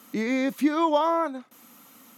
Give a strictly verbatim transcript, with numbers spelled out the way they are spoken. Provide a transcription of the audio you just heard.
If you want